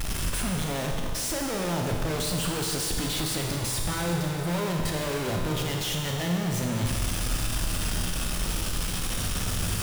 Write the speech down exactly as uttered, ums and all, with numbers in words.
From here, several other persons were suspicious and inspired involuntary apprehension and uneasiness.